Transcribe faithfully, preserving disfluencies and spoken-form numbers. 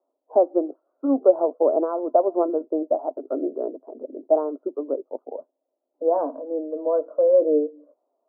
has been super helpful, and I that was one of the things that happened for me during the pandemic that I'm super grateful for. Yeah, I mean, the more clarity